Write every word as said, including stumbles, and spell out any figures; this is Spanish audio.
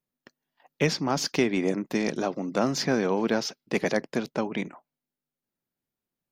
Es más que evidente la abundancia de obras de carácter taurino.